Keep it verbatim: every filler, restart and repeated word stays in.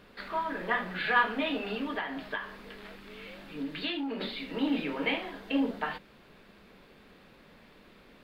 L'école n'a jamais mis dans ça. Un bien monsieur millionnaire et une passe.